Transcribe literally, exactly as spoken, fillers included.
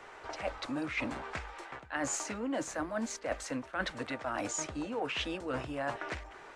detect motion. As soon as someone steps in front of the device, he or she will hear